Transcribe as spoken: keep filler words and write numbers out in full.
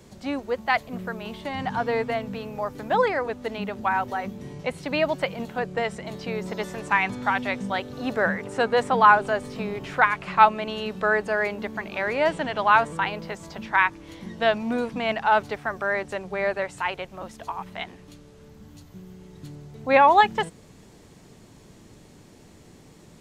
do with that information, other than being more familiar with the native wildlife, is to be able to input this into citizen science projects like eBird. So this allows us to track how many birds are in different areas, and it allows scientists to track the movement of different birds and where they're sighted most often. We all like to